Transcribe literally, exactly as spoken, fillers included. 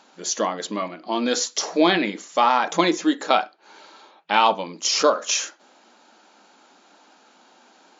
the strongest moment. On this twenty-five, twenty-three cut album, Church,